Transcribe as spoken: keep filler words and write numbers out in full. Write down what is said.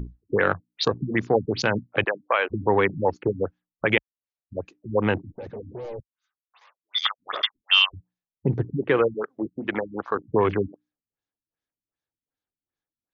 care. So thirty-four percent identified as overweight healthcare. Again, like elements of secular growth. In particular, we see demand for exposure